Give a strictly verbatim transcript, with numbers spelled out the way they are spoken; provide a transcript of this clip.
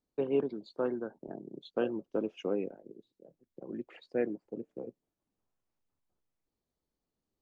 إيه غير الستايل ده؟ يعني ستايل مختلف شوية، عايز لو ليك في ستايل مختلف شوية.